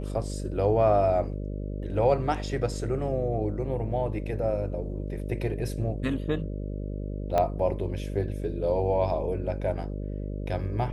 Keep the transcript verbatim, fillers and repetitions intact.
الخس اللي هو اللي هو المحشي، بس لونه لونه رمادي كده، لو تفتكر اسمه. فلفل. لا برضو مش فلفل، اللي هو هقول لك انا كان